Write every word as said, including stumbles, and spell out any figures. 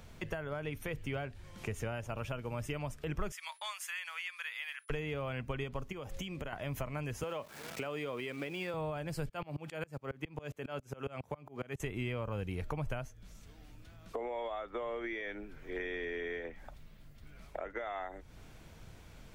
Metal Valley Festival, que se va a desarrollar, como decíamos, el próximo once de noviembre en el predio, en el Polideportivo Stimpra, en Fernández Oro. Claudio, bienvenido a En Eso Estamos. Muchas gracias por el tiempo. De este lado te saludan Juan Cucarese y Diego Rodríguez. ¿Cómo estás? ¿Cómo va? ¿Todo bien? Eh, acá,